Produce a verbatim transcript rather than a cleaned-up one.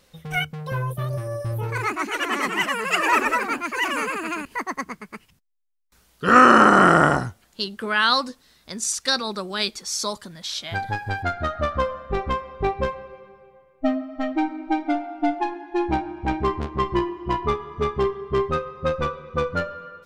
Grrr! He growled and scuttled away to sulk in the shed.